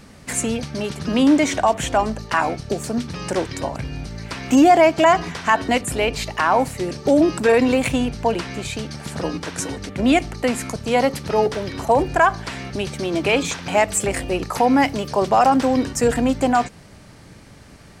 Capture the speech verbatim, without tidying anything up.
mit Mindestabstand auch auf dem Trottoir. Diese Regel hat nicht zuletzt auch für ungewöhnliche politische Fronten gesorgt. Wir diskutieren Pro und Contra mit meinen Gästen. Herzlich willkommen, Nicole Barandun, Zürcher Mitte.